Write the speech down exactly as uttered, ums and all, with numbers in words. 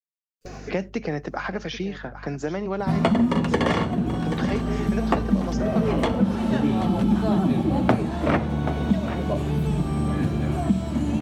بجد كانت تبقى حاجه فشيخه، كان زماني ولا عادي. انت متخيل انت متخيل تبقى مصاريفك